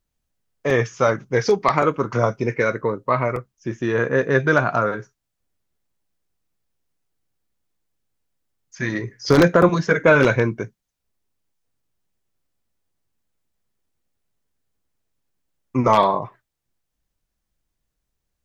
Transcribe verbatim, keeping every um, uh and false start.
Exacto. Es un pájaro, pero claro, tienes que dar con el pájaro. Sí, sí, es, es- es de las aves. Sí, suele estar muy cerca de la gente. No.